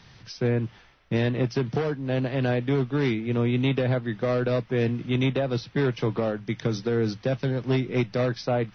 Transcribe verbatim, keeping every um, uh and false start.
and and it's important, and, and I do agree, you know, you need to have your guard up, and you need to have a spiritual guard, because there is definitely a dark side